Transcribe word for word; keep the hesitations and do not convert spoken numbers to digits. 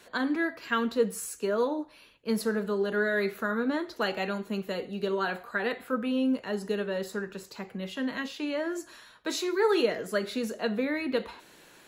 undercounted skill in sort of the literary firmament. Like, I don't think that you get a lot of credit for being as good of a sort of just technician as she is, but she really is. Like, she's a very dependent